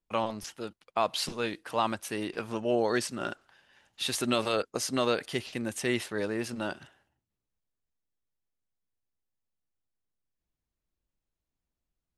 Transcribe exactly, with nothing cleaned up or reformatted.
on to the absolute calamity of the war, isn't it? It's just another that's another kick in the teeth, really, isn't it?